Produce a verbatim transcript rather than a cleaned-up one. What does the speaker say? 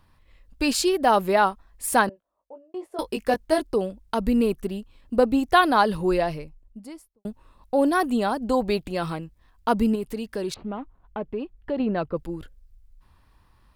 ਪਿਸ਼ੀ ਦਾ ਵਿਆਹ ਸੰਨ ਉੱਨੀ ਸੌ ਇਕਹੱਤਰ ਤੋਂ ਅਭਿਨੇਤਰੀ ਬਬੀਤਾ ਨਾਲ ਹੋਇਆ ਹੈ, ਜਿਸ ਤੋਂ ਉਨ੍ਹਾਂ ਦੀਆਂ ਦੋ ਬੇਟੀਆਂ ਹਨ, ਅਭਿਨੇਤਰੀ ਕਰਿਸ਼ਮਾ ਅਤੇ ਕਰੀਨਾ ਕਪੂਰ।